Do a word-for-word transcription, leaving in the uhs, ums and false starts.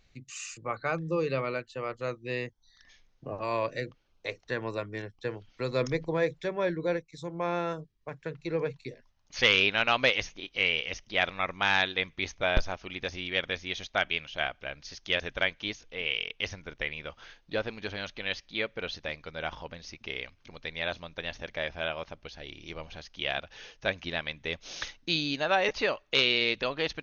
y psh, bajando y la avalancha va atrás de... No, es extremo también, extremo. Pero también como hay extremos, hay lugares que son más, más tranquilos para esquiar. Sí, no, no, hombre, esqui- eh, esquiar normal en pistas azulitas y verdes y eso está bien, o sea, en plan, si esquías de tranquis eh, es entretenido. Yo hace muchos años que no esquío, pero sí también cuando era joven sí que, como tenía las montañas cerca de Zaragoza, pues ahí íbamos a esquiar tranquilamente. Y nada, hecho, eh, tengo que despedir